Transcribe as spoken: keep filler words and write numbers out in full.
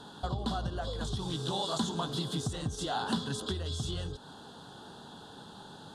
Aroma de la creación y toda su magnificencia. Respira y siente.